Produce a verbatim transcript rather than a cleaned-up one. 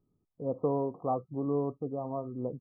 এত ক্লাসগুলো থেকে আমার